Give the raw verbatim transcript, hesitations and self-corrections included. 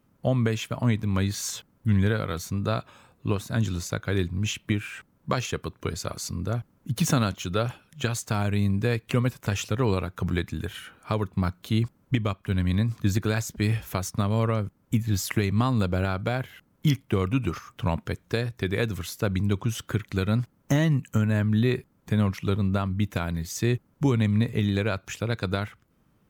on beş ve on yedi Mayıs günleri arasında Los Angeles'a kaydedilmiş bir başyapıt bu esasında. İki sanatçı da caz tarihinde kilometre taşları olarak kabul edilir. Howard McKee, bebop döneminin Dizzy Gillespie, Fats Navarro, Idris Süleyman'la beraber ilk dördüdür trompette. Teddy Edwards da bin dokuz yüz kırkların en önemli tenorcularından bir tanesi. Bu önemini ellilere altmışlara kadar